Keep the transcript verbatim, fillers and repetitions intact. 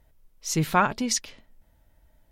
Sefardisk.